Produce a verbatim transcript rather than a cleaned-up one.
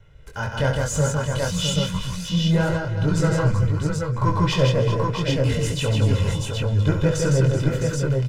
À quatre, cinq, quatre chiffres, il y a deux inconnus, Coco Chanel et Christian, deux personnalités, deux personnalités.